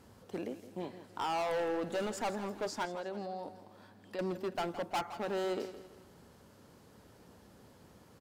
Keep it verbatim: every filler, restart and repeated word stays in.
थिली आ जनसाधारण को सांगरे मु केमिति तांको पाखरे